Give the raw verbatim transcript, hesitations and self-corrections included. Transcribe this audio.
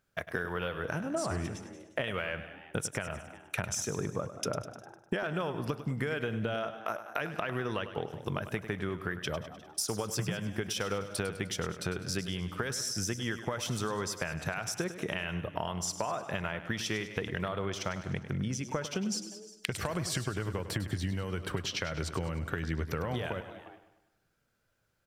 or whatever. I don't know. I just, anyway, that's kind of kind of silly, but uh, yeah, no, it was looking good, and uh, I I really like both of them. I think they do a great job. So once again, good shout out to big shout out to Ziggy and Chris. Ziggy, your questions are always fantastic and on spot, and I appreciate that you're not always trying to make them easy questions. It's probably super difficult too, because you know that Twitch chat is going crazy with their own yeah. questions.